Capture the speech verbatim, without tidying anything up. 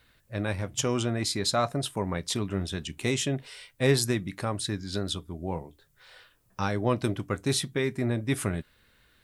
And I have chosen A C S Athens for my children's education as they become citizens of the world. I want them to participate in a different